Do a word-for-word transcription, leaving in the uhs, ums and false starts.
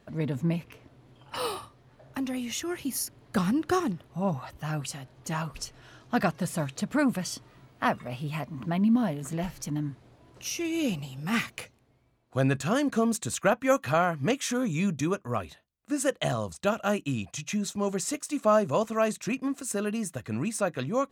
rid of Mick. And are you sure he's gone, gone? Oh, without a doubt. I got the cert to prove it. Outre, he hadn't many miles left in him. Jeannie Mac. When the time comes to scrap your car, make sure you do it right. Visit elves dot I E to choose from over sixty-five authorised treatment facilities that can recycle your